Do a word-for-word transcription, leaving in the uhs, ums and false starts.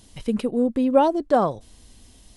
I think it will be rather dull.